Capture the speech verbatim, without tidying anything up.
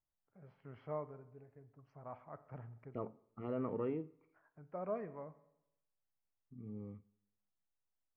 بس مش هقدر اديلك انت بصراحة اكتر من كده. طب هل انا قريب؟ انت قريب اه. مم.